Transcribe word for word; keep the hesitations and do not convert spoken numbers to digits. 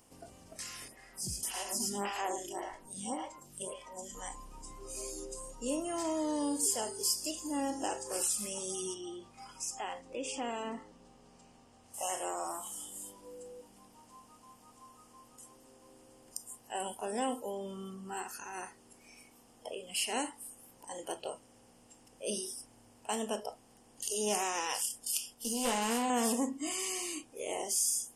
Mahal-mahal. Ito naman. Yun yung self-stick na, tapos may stante siya. Pero, alam ko lang kung maka, tayo na siya. Paano ba to? Eh, paano ba to? Yeah. Yan. Yes.